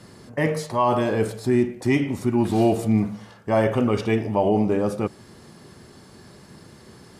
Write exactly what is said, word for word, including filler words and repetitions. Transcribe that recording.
Extra der F C Thekenphilosophen. Ja, ihr könnt euch denken, warum der erste